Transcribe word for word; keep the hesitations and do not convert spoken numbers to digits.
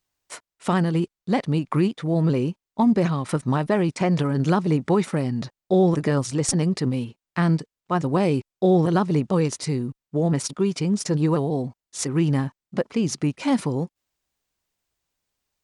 Finally, let me greet warmly, on behalf of my very tender and lovely boyfriend, all the girls listening to me, and, by the way, all the lovely boys too. Warmest greetings to you all, Serena, but please be careful.